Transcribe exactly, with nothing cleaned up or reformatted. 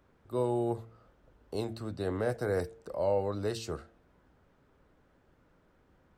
go into the matter at our leisure.